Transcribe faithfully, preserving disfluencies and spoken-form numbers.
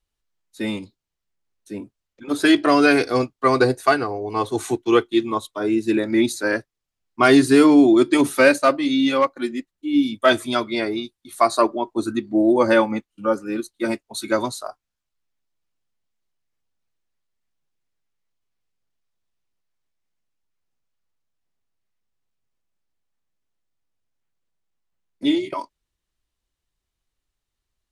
Sim, sim. Eu não sei para onde, para onde a gente vai, não. O nosso o futuro aqui do nosso país, ele é meio incerto. Mas eu, eu tenho fé, sabe? E eu acredito que vai vir alguém aí que faça alguma coisa de boa realmente para os brasileiros, que a gente consiga avançar. E ó,